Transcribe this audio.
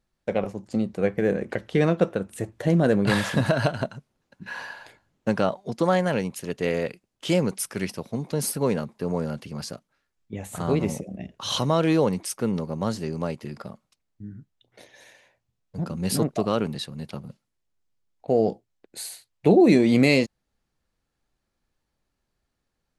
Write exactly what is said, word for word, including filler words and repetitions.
だからそっちに行っただけで、楽器がなかったら絶対今でもゲームしてます。なんか大人になるにつれてゲーム作る人本当にすごいなって思うようになってきました。いや、すごいですあの、よね。ハマるように作るのがマジでうまいというか、うん。なんな、かメソッドがなんか、あるんでしょうね、多分。こう、すどういうイメージ